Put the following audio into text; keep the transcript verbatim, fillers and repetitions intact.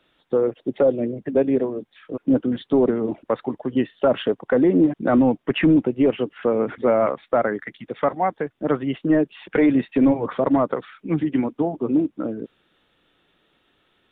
что специально не педалируют эту историю, поскольку есть старшее поколение, оно почему-то держится за старые какие-то форматы, разъяснять прелести новых форматов, ну, видимо, долго, ну,